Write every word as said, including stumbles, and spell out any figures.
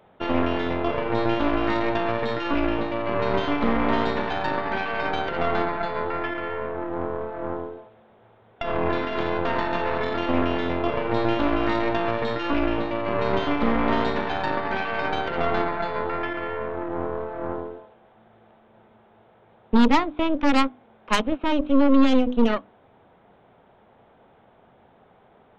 にばん線から上総一宮行きの